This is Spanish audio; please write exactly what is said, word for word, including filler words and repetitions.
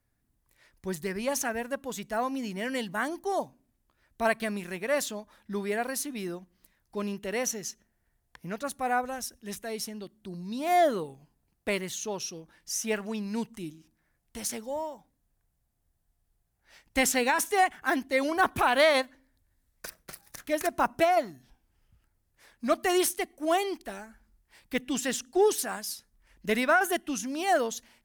Pues debías haber depositado mi dinero en el banco para que a mi regreso lo hubiera recibido con intereses. En otras palabras, le está diciendo: tu miedo, perezoso, siervo inútil, te cegó. Te cegaste ante una pared que es de papel. No te diste cuenta que tus excusas, derivadas de tus miedos,